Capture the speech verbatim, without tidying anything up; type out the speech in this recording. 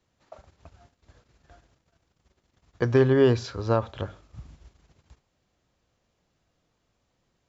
эдельвейс завтра